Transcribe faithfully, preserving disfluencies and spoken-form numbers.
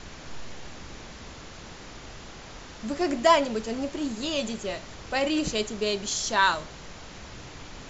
вы когда-нибудь он не приедете Париж я тебе обещал